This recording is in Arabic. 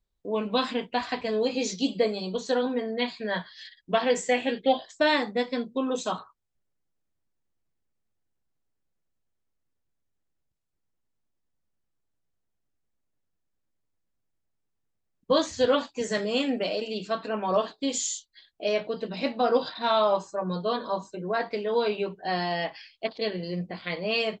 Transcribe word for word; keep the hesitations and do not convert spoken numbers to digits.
والبحر بتاعها كان وحش جدا يعني. بص، رغم ان احنا بحر الساحل تحفة، ده كان كله صخر. بص، رحت زمان بقالي فترة ما روحتش. آه كنت بحب اروحها في رمضان او في الوقت اللي هو يبقى اخر الامتحانات.